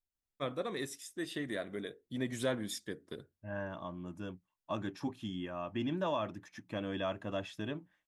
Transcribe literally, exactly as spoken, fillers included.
Vardır ama eskisi de şeydi yani böyle yine güzel bir bisikletti. He, anladım. Aga çok iyi ya. Benim de vardı küçükken öyle arkadaşlarım.